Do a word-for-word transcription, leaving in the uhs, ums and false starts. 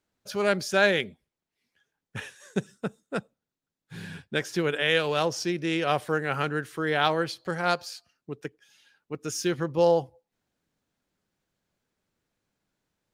That's what I'm saying. Next to an A O L C D offering one hundred free hours, perhaps, with the with the Super Bowl.